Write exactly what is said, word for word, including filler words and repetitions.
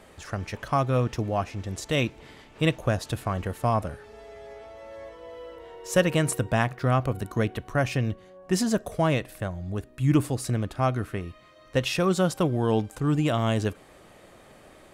from Chicago to Washington State in a quest to find her father. Set against the backdrop of the Great Depression, this is a quiet film with beautiful cinematography that shows us the world through the eyes of